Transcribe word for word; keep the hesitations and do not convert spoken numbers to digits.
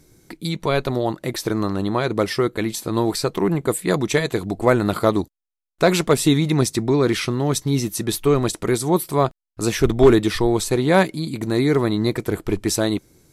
И поэтому он экстренно нанимает большое количество новых сотрудников и обучает их буквально на ходу. Также, по всей видимости, было решено снизить себестоимость производства за счет более дешевого сырья и игнорирования некоторых предписаний.